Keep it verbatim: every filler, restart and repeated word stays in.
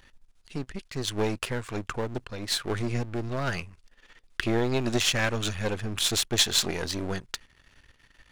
He picked his way carefully toward the place where he had been lying, peering into the shadows ahead of him suspiciously as he went.